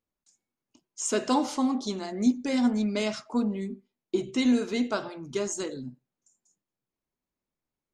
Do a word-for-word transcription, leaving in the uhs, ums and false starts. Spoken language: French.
Cet enfant qui n'a ni père ni mère connus est élevé par une gazelle.